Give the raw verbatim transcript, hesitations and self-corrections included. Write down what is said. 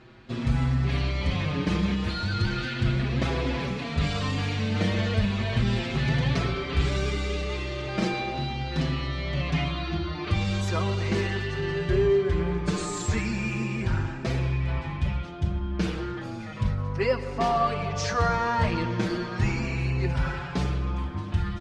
Before you try and